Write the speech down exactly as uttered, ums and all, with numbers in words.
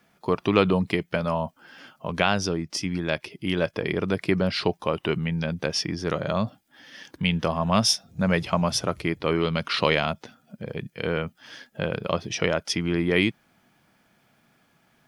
akkor tulajdonképpen a, a gázai civilek élete érdekében sokkal több mindent tesz Izrael, mint a Hamas. Nem egy Hamas rakéta öl meg saját, egy, ö, ö, a saját civiljeit,